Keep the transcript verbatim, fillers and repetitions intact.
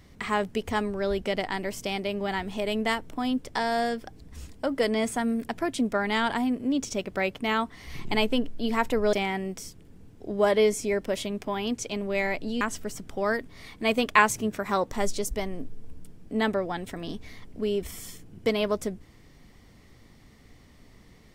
have become really good at understanding when I'm hitting that point of, oh goodness, I'm approaching burnout, I need to take a break now. And I think you have to really understand what is your pushing point and where you ask for support. And I think asking for help has just been number one for me. We've been able to